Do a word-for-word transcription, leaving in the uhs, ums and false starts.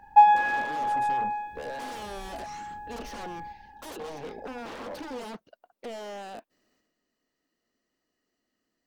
Eh, liksom, och jag tror att eh,